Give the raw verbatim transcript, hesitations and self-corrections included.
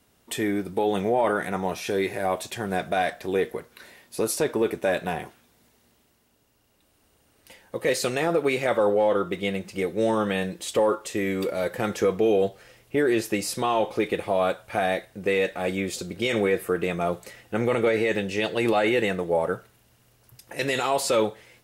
to the boiling water, and I'm going to show you how to turn that back to liquid. So let's take a look at that now. Okay, so now that we have our water beginning to get warm and start to uh, come to a boil, here is the small Click It Hot pack that I used to begin with for a demo. And I'm going to go ahead and gently lay it in the water. And then also